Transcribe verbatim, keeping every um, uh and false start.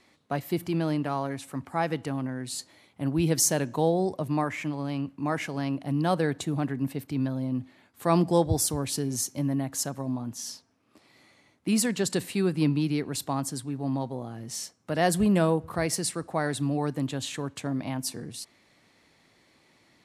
by fifty million dollars from private donors, and we have set a goal of marshaling, marshaling another two hundred fifty million dollars from global sources in the next several months. These are just a few of the immediate responses we will mobilize. But as we know, crisis requires more than just short-term answers.